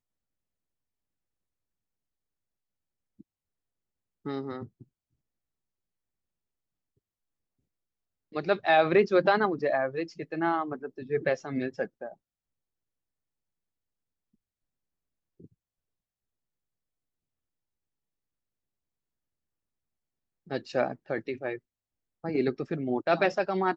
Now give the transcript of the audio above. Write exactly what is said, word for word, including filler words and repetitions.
हम्म हम्म। मतलब एवरेज बता ना मुझे, एवरेज कितना मतलब तुझे पैसा मिल सकता है? अच्छा थर्टी फाइव। भाई ये लोग तो फिर मोटा पैसा कमाते